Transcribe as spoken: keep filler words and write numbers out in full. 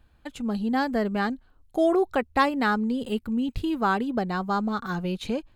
March મહિના દરમિયાન કોળુકટ્ટાઈ નામની એક મીઠી વાડી બનાવવામાં આવે છે.